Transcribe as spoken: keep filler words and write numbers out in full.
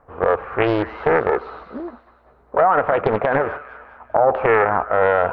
the free service. Well, and if I can kind of alter uh,